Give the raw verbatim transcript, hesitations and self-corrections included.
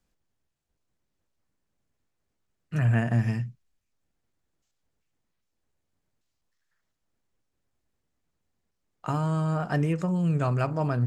อ่าฮะอ่าฮะอ่าอันนี้ต้องยอมรับว่ามัน